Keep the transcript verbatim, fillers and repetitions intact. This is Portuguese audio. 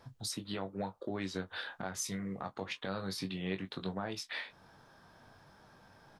conseguir alguma coisa assim, apostando esse dinheiro e tudo mais.